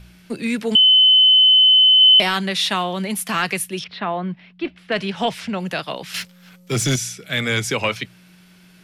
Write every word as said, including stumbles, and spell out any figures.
Übung. Ferne schauen, ins Tageslicht schauen. Gibt es da die Hoffnung darauf? Das ist eine sehr häufig